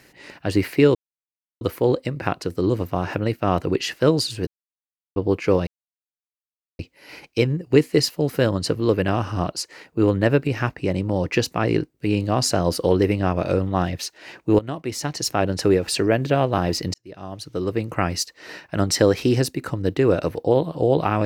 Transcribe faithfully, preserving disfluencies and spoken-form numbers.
as we feel the full impact of the love of our Heavenly Father, which fills us with unbelievable joy. In with this fulfillment of love in our hearts, we will never be happy anymore just by being ourselves or living our own lives. We will not be satisfied until we have surrendered our lives into the arms of the loving Christ, and until he has become the doer of all, all our